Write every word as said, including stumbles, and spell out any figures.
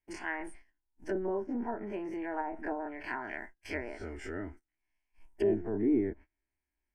times, the most important things in your life go on your calendar, period. So true. And for me,